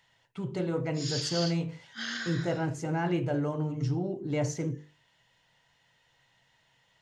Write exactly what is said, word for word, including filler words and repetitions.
Tutte le organizzazioni internazionali dall'ONU in giù le ha sempre